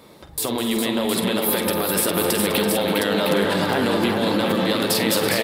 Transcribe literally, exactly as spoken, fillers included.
Someone you may know has been affected by this epidemic in one way or another. I know we won't never be able to change the past.